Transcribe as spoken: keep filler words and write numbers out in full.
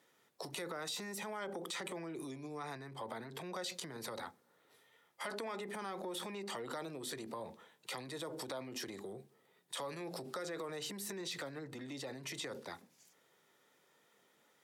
국회가 신생활복 착용을 의무화하는 법안을 통과시키면서다. 활동하기 편하고 손이 덜 가는 옷을 입어 경제적 부담을 줄이고 전후 국가 재건에 힘쓰는 시간을 늘리자는 취지였다.